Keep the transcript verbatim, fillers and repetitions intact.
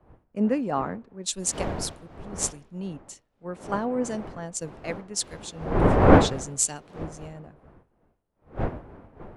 In the yard, which was kept scrupulously neat, were flowers and plants of every description with flourishes in South Louisiana.